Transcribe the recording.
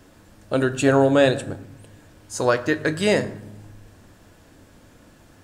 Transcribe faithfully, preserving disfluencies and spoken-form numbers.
Under General Management, select it again.